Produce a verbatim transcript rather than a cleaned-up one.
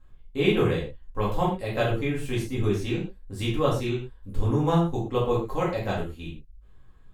এইদৰে প্ৰথম একাদশীৰ সৃষ্টি হৈছিল, যিটো আছিল ধনু মাহ শুক্ল পক্ষৰ একাদশী।